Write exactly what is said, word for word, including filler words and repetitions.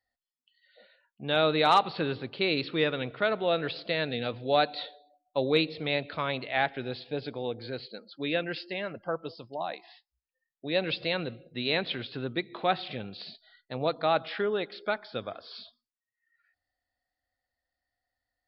No, the opposite is the case. We have an incredible understanding of what awaits mankind after this physical existence. We understand the purpose of life. We understand the, the answers to the big questions and what God truly expects of us.